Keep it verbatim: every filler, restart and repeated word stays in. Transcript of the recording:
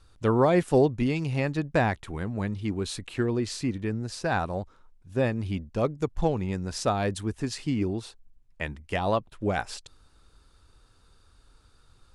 the rifle being handed back to him when he was securely seated in the saddle. Then he dug the pony in the sides with his heels and galloped west.